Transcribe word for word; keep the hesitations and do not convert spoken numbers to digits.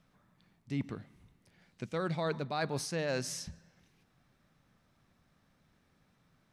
Deeper. The third heart, the Bible says,